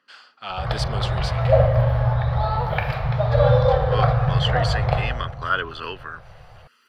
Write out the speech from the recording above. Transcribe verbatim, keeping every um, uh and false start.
Uh, this most recent game. Well, most recent game, I'm glad it was over.